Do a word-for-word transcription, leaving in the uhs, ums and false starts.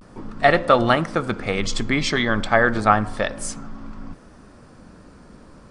Edit the length of the page to be sure your entire design fits.